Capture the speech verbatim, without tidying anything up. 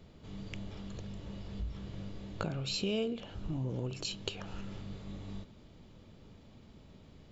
карусель мультики